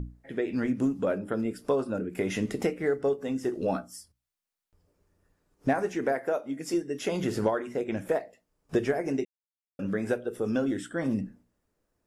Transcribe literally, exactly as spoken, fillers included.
Activate and reboot button from the expose notification to take care of both things at once. Now that you're back up, you can see that the changes have already taken effect. The drag and dig button brings up the familiar screen,